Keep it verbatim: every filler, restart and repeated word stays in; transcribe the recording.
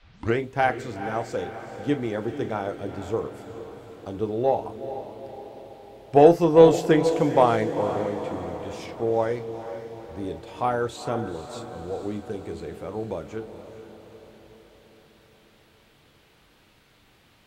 paying taxes and now say, give me everything I, I deserve under the law. Both of those things combined are going to destroy the entire semblance of what we think is a federal budget.